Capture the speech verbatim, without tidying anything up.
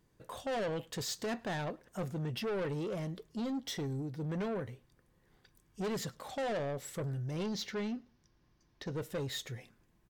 call to step out of the majority and into the minority. It is a call from the mainstream to the faith stream.